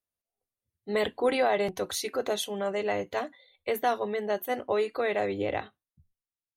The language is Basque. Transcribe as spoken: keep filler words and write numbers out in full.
Merkurioaren toxikotasuna dela eta, ez da gomendatzen ohiko erabilera.